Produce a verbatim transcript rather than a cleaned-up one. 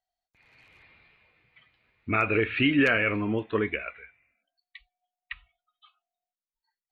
Madre e figlia erano molto legate.